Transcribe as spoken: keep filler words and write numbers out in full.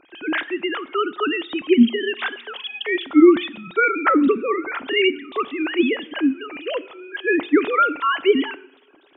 Clase del autor con el siguiente reparto: Exclusion, Fernando Forga, José María Sandoval, Sergio Morón Ávila.